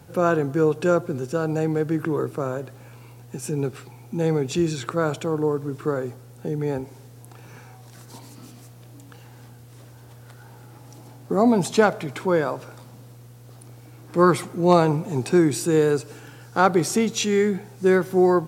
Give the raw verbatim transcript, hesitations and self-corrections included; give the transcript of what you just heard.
and built up, and that thy name may be glorified. It's in the name of Jesus Christ our Lord we pray. Amen. Romans chapter twelve, verse one and two says, I beseech you, therefore,